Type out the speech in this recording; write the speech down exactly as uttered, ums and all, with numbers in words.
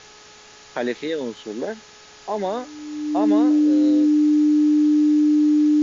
kalifiye unsurlar. Ama ama e,